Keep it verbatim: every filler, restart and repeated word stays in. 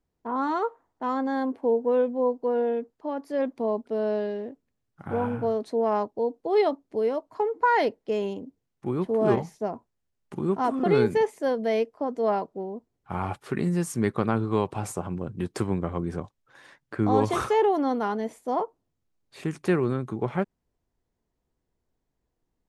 나? 나는 보글보글, 퍼즐버블 그런 아, 거 좋아하고 뿌요뿌요 컴파일 게임 뿌요뿌요? 좋아했어. 아, 뿌요뿌요는, 프린세스 메이커도 하고. 아, 프린세스 메이커, 나 그거 봤어, 한번. 유튜브인가, 거기서. 어, 그거, 실제로는 안 했어? 실제로는 그거 할